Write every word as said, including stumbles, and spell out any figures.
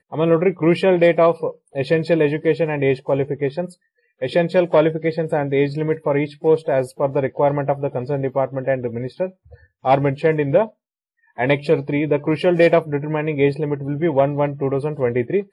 ಆಮೇಲೆ ನೋಡ್ರಿ crucial date of essential education and age qualifications. Essential qualifications and age limit for each post as per the requirement of the concerned department and the minister are mentioned in the Annexure three. The crucial date of determining age limit will be one one two thousand twenty-three.